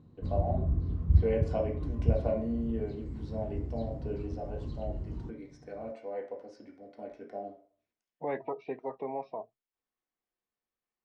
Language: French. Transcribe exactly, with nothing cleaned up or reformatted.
Les parents, que être avec toute la famille, les cousins, les tantes, les arrière-tantes, des trucs, et cetera, tu vois, et pas passer du bon temps avec les parents. Ouais, exact- c'est exactement ça.